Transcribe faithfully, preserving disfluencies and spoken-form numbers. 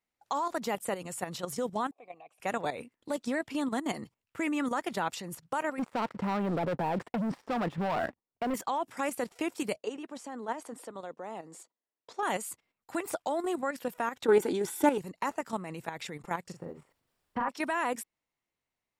All the jet-setting essentials you'll want for your next getaway, like European linen, premium luggage options, buttery soft Italian leather bags, and so much more. And is all priced at fifty to eighty percent less than similar brands. Plus, Quince only works with factories that use safe and ethical manufacturing practices. Pack your bags